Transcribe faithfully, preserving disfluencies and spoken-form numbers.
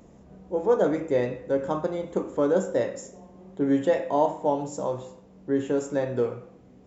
over the weekend the company took further steps to reject all forms of racial slander